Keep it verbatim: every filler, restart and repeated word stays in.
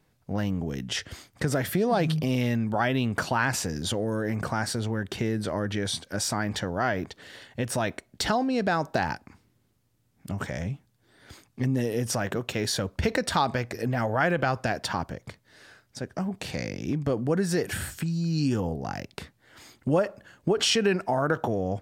language, because I feel like mm-hmm. in writing classes or in classes where kids are just assigned to write, it's like, tell me about that. Okay. And then it's like, okay, so pick a topic and now write about that topic. It's like, okay, but what does it feel like? What what should an article